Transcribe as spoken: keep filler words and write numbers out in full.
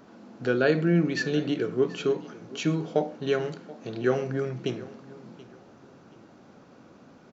The Library recently did A roadshow on Chew Hock Leong and Leong Yoon Pin